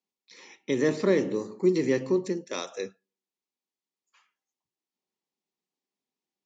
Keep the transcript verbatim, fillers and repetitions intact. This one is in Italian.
Ed è freddo, quindi vi accontentate.